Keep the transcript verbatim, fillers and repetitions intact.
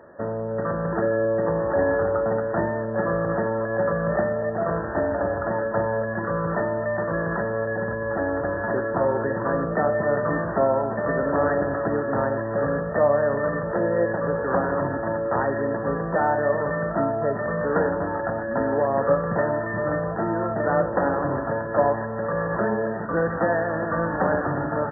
Down, fox, trees, the dead.